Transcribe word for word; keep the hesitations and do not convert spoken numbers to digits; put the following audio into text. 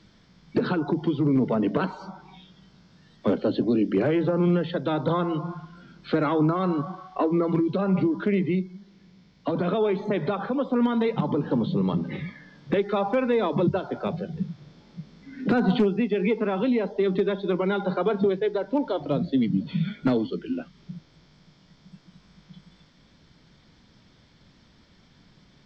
د خلکو په زړونو باندې بس او تاسو ګورئ بیا یې ځانونه شدادان فرعونان او نمرودان جوړ کړي دي او دغه وایي صاحب دا ښه مسلمان دی او بل ښه مسلمان دی دی کافر دی او بل داسې کافر دی تاسو چې اوس دې جرګې ته راغلي یاست یو چې دا چې در باندې هلته خبر چې وایي صاحب دا ټول کافران سوي دي نعوذ بالله